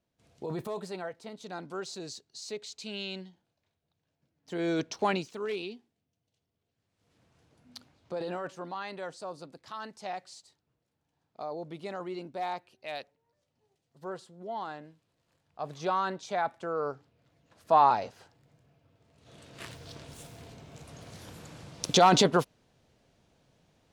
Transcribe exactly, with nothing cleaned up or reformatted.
We'll be focusing our attention on verses sixteen through twenty-three. But in order to remind ourselves of the context, uh, we'll begin our reading back at verse one of John chapter five. John chapter